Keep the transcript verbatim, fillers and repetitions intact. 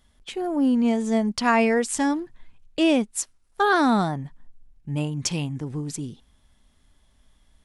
Chewing isn't tiresome. It's fun, maintained the Woozy.